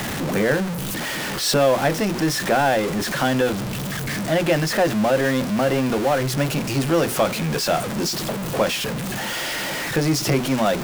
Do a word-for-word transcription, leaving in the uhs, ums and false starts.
where. So I think this guy is kind of, and again, this guy's muttering, muddying the water. He's making, he's really fucking this up, this question. Because he's taking, like,